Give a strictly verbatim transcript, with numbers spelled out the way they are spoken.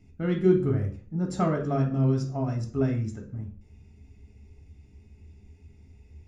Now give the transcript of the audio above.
Very good, Greg. And the turret light mower's eyes blazed at me.